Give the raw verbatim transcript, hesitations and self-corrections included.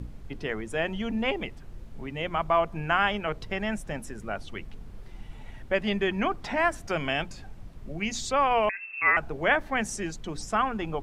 Terry's, and you name it. We named about nine or ten instances last week. But in the New Testament, we saw the references to sounding